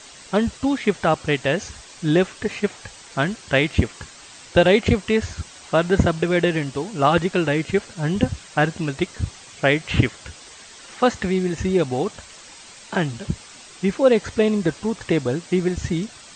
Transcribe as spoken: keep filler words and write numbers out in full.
and two shift operators, left shift and right shift. The right shift is further subdivided into logical right shift and arithmetic right shift. First we will see about AND. Before explaining the truth table, we will see